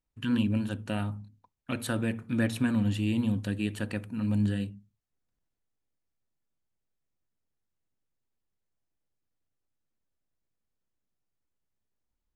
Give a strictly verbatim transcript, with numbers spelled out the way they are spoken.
तो नहीं बन सकता। अच्छा बैट बैट्समैन होना चाहिए, ये नहीं होता कि अच्छा कैप्टन बन जाए।